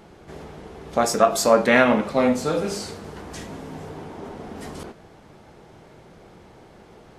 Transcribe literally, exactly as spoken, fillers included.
Place it upside down on a clean surface.